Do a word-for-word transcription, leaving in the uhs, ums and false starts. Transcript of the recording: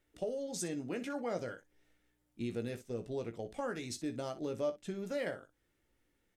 polls in winter weather, even if the political parties did not live up to their